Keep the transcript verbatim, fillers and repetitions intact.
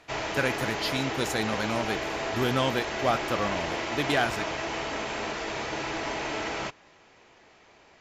tre tre cinque sei nove nove due nove quattro nove. De Biasi.